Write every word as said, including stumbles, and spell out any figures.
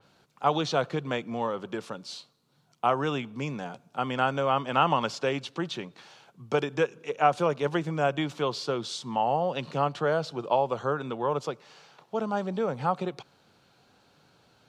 I wish I could make more of a difference. I really mean that. I mean, I know I'm, and I'm on a stage preaching, but it, it, I feel like everything that I do feels so small in contrast with all the hurt in the world. It's like, what am I even doing? How could it